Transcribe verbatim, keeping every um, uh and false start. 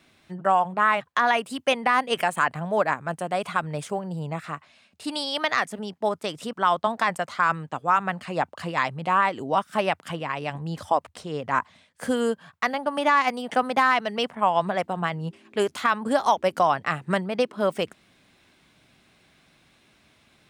รองได้อะไรที่เป็นด้านเอกสารทั้งหมดอ่ะมันจะได้ทำในช่วงนี้นะคะทีนี้มันอาจจะมีโปรเจกต์ที่เราต้องการจะทำแต่ว่ามันขยับขยายไม่ได้หรือว่าขยับขยายอย่างมีขอบเขตอ่ะคืออันนั้นก็ไม่ได้อันนี้ก็ไม่ได้มันไม่พร้อมอะไรประมาณนี้หรือทำเพื่อออกไปก่อนอ่ะมันไม่ได้เพอร์เฟค